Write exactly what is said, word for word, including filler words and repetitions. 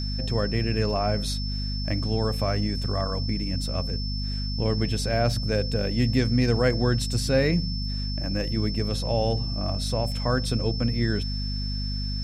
to our day-to-day lives and glorify you through our obedience of it. Lord, we just ask that uh, you'd give me the right words to say, and that you would give us all uh, soft hearts and open ears